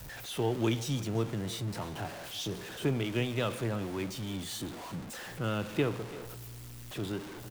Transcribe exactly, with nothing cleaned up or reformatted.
说危机已经会变成新常态，是，所以每个人一定要非常有危机意识。嗯，那第二个就是